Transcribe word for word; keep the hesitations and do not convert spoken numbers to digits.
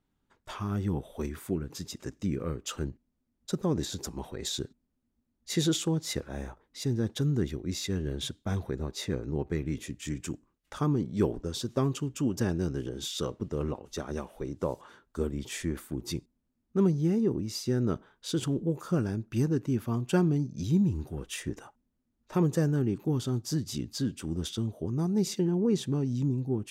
他又恢复了自己的第二春，这到底是怎么回事？其实说起来啊，现在真的有一些人是搬回到切尔诺贝利去居住，他们有的是当初住在那的人舍不得老家要回到隔离区附近，那么也有一些呢是从乌克兰别的地方专门移民过去的，他们在那里过上自给自足的生活，那那些人为什么要移民过